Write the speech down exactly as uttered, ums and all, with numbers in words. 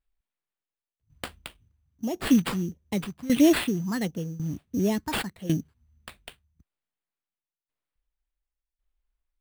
Maciji a jikin reshe mara ganye ya fasa kai.